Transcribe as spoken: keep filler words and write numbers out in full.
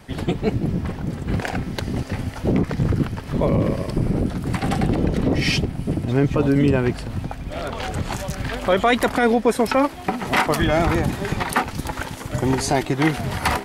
Oh là là. Chut. Il n'y a même pas deux mille avec ça. Il paraît que t'as pris un gros poisson-chat? Pas vu là, oui. mille cinq et deux.